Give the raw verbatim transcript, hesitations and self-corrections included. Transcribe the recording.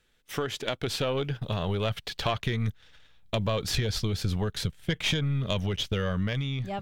first episode, uh, we left talking about C S. Lewis's works of fiction, of which there are many. Yep.